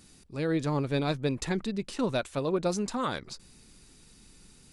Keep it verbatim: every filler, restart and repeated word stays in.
Larry Donovan, I've been tempted to kill that fellow a dozen times.